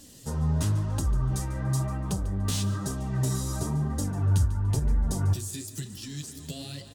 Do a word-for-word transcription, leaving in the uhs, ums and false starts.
This is produced by